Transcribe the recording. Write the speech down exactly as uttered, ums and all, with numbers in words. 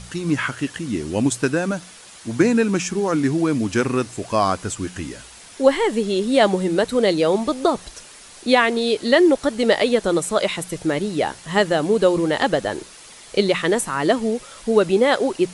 قيمة حقيقية ومستدامة وبين المشروع اللي هو مجرد فقاعة تسويقية. وهذه هي مهمتنا اليوم بالضبط. يعني لن نقدم أي نصائح استثمارية، هذا مو دورنا أبداً. اللي حنسعى له هو بناء